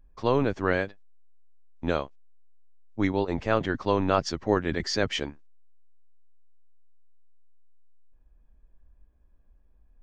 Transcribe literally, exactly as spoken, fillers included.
Clone a thread? No. We will encounter clone not supported exception.